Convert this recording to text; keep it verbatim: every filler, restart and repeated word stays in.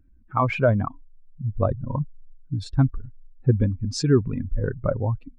"How should I know?" replied Noah, whose temper had been considerably impaired by walking.